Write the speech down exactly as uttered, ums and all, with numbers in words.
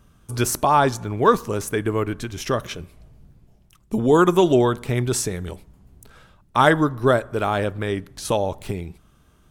despised and worthless, they devoted to destruction. The word of the Lord came to Samuel. I regret that I have made Saul king.